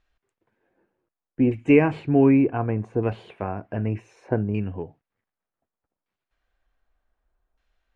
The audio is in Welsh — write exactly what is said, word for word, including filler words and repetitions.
Bydd deall mwy am ein sefyllfa yn eu synnu nhw.